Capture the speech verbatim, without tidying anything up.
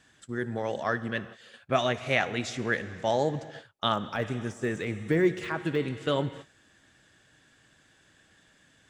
weird moral argument about like, hey, at least you were involved. Um, I think this is a very captivating film.